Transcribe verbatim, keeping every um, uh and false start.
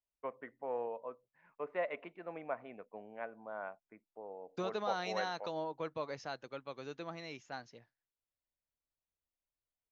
O tipo, o, o sea, es que yo no me imagino con un alma tipo Tú no te cuerpo a imaginas cuerpo. como cuerpo, exacto, cuerpo, tú te imaginas distancia.